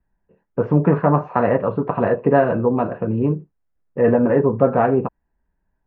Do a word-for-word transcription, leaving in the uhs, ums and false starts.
بس ممكن خمس حلقات او ست حلقات كده اللي هم الاخرانيين، آه، لما لقيت الضجه عاليه